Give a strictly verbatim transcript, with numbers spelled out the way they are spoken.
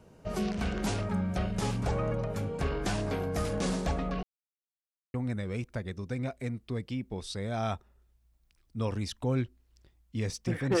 N B A que tú tengas en tu equipo sea Norris Cole y Stephen